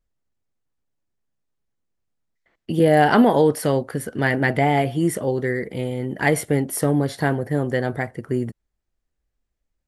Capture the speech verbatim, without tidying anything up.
Yeah, I'm an old soul because my my dad, he's older, and I spent so much time with him that I'm practically